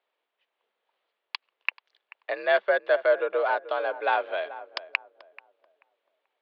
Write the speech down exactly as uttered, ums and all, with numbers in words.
Ene ƒe teƒeɖoɖo atɔ̃ le blaeve.